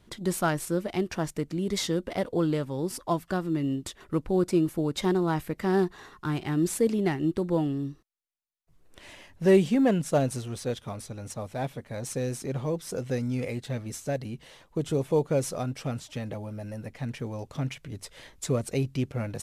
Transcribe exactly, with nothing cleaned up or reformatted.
decisive and trusted leadership at all levels of government. Reporting for Channel Africa, I am Selina Ntobong. The Human Sciences Research Council in South Africa says it hopes the new H I V study, which will focus on transgender women in the country, will contribute towards a deeper understanding